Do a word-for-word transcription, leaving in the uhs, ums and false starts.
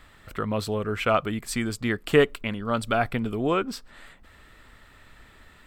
after a muzzleloader shot, but you can see this deer kick, and he runs back into the woods.